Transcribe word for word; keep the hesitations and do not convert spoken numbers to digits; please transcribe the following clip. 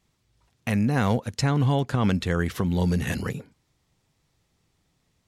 And now a Town Hall commentary from Lowman Henry.